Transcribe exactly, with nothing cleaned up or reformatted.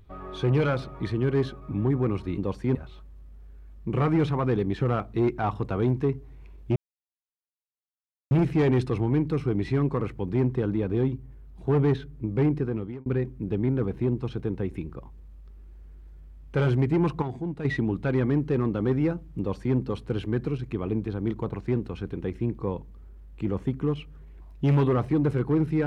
Señoras y señores, muy buenos días. doscientos. Radio Sabadell, emisora E A J veinte, inicia en estos momentos su emisión correspondiente al día de hoy, jueves veinte de noviembre de mil novecientos setenta y cinco. Transmitimos conjunta y simultáneamente en onda media, doscientos tres metros, equivalentes a mil cuatrocientos setenta y cinco kilociclos, y modulación de frecuencia